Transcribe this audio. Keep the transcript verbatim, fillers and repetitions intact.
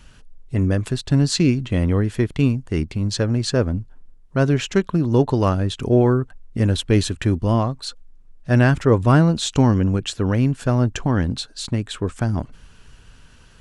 In Memphis, Tennessee, January fifteenth, eighteen seventy-seven, rather strictly localized or in a space of two blocks, and after a violent storm in which the rain fell in torrents, snakes were found.